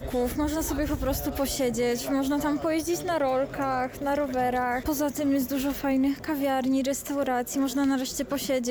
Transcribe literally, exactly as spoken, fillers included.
Można sobie po prostu posiedzieć, można tam pojeździć na rolkach, na rowerach. Poza tym jest dużo fajnych kawiarni, restauracji, można nareszcie posiedzieć.